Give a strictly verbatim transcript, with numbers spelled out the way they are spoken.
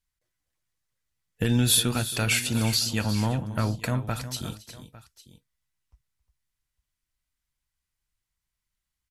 Elle ne se rattache financièrement à aucun parti.